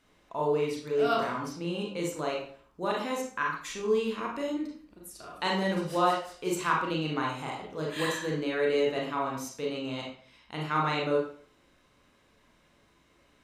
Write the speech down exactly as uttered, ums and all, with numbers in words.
always really Ugh. grounds me is like, what has actually happened? That's tough. And then what is happening in my head? Like, what's the narrative and how I'm spinning it and how my emo-